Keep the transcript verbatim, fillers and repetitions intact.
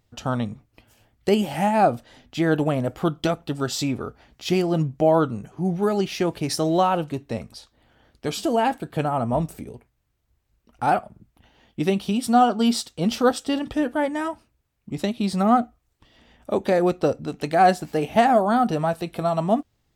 returning. They have Jared Wayne, a productive receiver. Jalen Barden, who really showcased a lot of good things. They're still after Kanata Mumfield. I don't. You think he's not at least interested in Pitt right now? You think he's not? Okay, with the, the, the guys that they have around him, I think Kanata Mumfield